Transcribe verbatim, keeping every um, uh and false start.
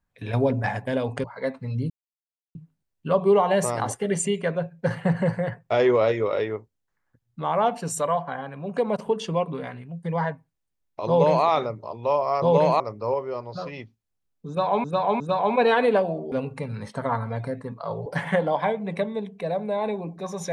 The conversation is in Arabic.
اللي هو البهدله وكده وحاجات من دي، اللي هو بيقولوا عليه عسك- فاهمك. عسكري سيكا ده. ايوه ايوه ايوه. ما اعرفش الصراحه يعني، ممكن ما ادخلش برضو يعني، ممكن واحد هو الله رزقه يعني. اعلم، الله أعلم. هو الله رزق. اعلم، ده هو بيبقى نصيب. ذا عمر ذا عمر ذا عمر يعني، لو لو ممكن نشتغل على مكاتب او لو حابب نكمل كلامنا يعني والقصص